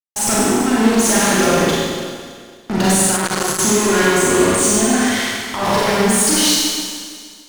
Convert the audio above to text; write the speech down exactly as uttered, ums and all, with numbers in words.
was von Überlebensjahr bedeutet. Und das sagt das Ziel meines Lebens hier, auch realistisch